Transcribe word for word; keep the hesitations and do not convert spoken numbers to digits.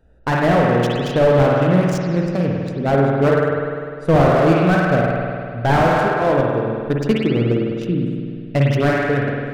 I nailed it to show my generous entertainers that I was great, so I raised my cup, bowed to all of them, particularly the chief, and drank their health.